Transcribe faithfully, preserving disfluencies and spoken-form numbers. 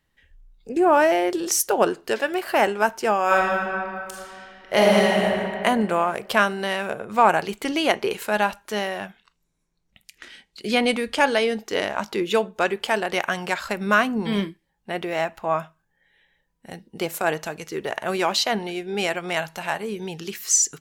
Jag är stolt över mig själv att jag eh, ändå kan vara lite ledig för att eh, Jenny, du kallar ju inte att du jobbar, du kallar det engagemang mm. när du är på det företaget du är. Och jag känner ju mer och mer att det här är ju min livsuppgift.